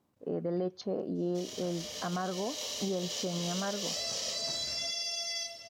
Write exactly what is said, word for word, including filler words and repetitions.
eh, de leche y el, el amargo y el semi amargo.